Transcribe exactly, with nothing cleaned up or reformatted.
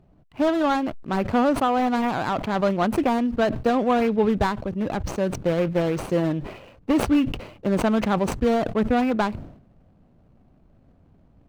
Hey everyone, my co-host Lale and I are out traveling once again, but don't worry, we'll be back with new episodes very, very soon. This week, in the summer travel spirit, we're throwing it back